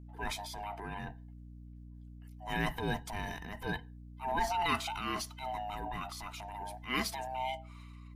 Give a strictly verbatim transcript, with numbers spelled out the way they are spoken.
person celebrated. And I thought, uh, I thought, the reason that she asked in the mailbag section, but it was asked of me,